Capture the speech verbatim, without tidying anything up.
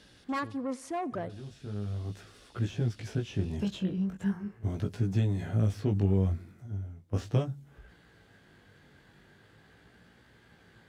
Родился вот в крещенский сочельник. Сочельник, да. Вот это день особого поста.